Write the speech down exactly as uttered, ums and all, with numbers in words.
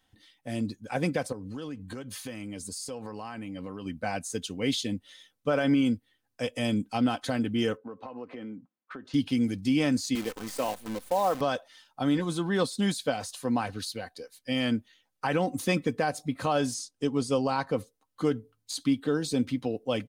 And I think that's a really good thing as the silver lining of a really bad situation. But I mean, and I'm not trying to be a Republican critiquing the D N C that we saw from afar, but I mean, it was a real snooze fest from my perspective. And I don't think that that's because it was a lack of good speakers and people like